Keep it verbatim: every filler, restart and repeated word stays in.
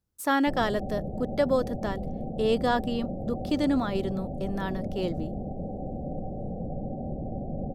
അവസാനകാലത്ത് കുറ്റബോധത്താൽ ഏകാകിയും ദുഃഖിതനുമായിരുന്നു എന്നാണ് കേൾവി